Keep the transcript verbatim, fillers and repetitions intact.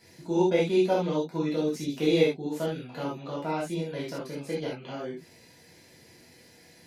股俾基金佬配到自己嘅股份唔夠五個巴仙，你就正式引退